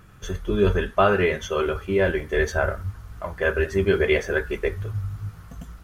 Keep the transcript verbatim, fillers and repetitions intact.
Los estudios del padre en zoología lo interesaron, aunque al principio quería ser arquitecto.